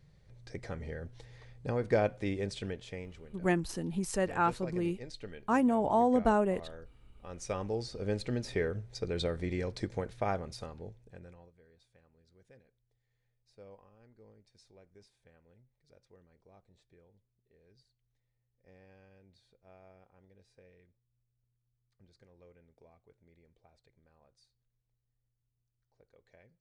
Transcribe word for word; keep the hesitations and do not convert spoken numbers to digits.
to come here. Now we've got the instrument change window. Remsen, he said affably, like I know all about it. Ensembles of instruments here. So there's our V D L two point five ensemble, and then all the various families within it. So I'm going to select this family, because that's where my Glockenspiel is. And uh, I'm going to say, I'm just going to load in the Glock with medium plastic mallets. Click OK.